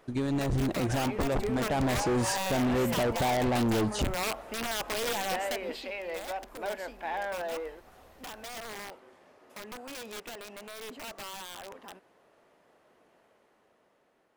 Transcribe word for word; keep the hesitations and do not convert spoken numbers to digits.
given as an example of meta message conveyed by prior language. You see, they've got motor paralysis.